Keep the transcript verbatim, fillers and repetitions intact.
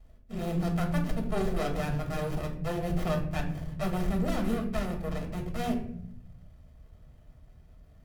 Niin tota, kaksikymmentäkuusivuotiaana nousee, voi vitsi, että oikeastaan vielä niin pelkuri, että ei